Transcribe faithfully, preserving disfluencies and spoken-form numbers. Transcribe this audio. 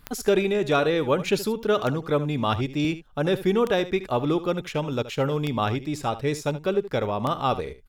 ખાસ કરીને જ્યારે વંશસૂત્ર અનુક્રમની માહિતી અને ફિનોટાઇપિક અવલોકનક્ષમ લક્ષણોની માહિતી સાથે સંકલિત કરવામાં આવે.